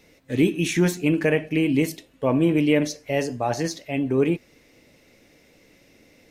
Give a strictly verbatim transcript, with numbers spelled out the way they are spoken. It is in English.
Reissues incorrectly list Tommy Williams as bassist and Dori